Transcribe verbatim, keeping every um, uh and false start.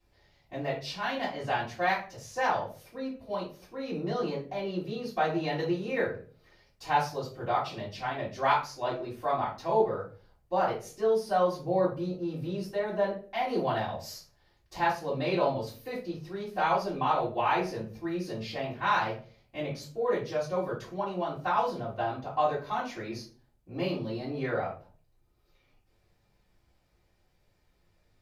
and that China is on track to sell three point three million N E Vs by the end of the year. Tesla's production in China dropped slightly from October, but it still sells more B E Vs there than anyone else. Tesla made almost fifty-three thousand Model Ys and threes in Shanghai and exported just over twenty-one thousand of them to other countries, mainly in Europe.